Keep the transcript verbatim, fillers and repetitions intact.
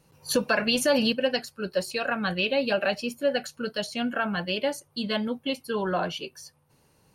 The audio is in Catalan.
Supervisa el Llibre d'Explotació Ramadera i el Registre d'Explotacions Ramaderes i de Nuclis Zoològics.